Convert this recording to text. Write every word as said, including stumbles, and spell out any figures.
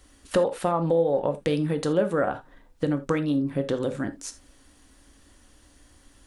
thought far more of being her deliverer than of bringing her deliverance.